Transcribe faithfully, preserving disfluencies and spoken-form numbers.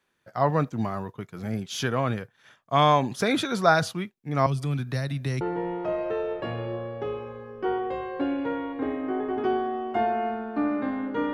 I'll run through mine real quick because there ain't shit on here. Um, same shit as last week. You know, I was doing the Daddy Day.